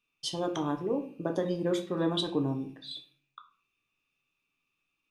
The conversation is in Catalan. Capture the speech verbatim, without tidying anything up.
deixar de pagar-lo, va tenir greus problemes econòmics.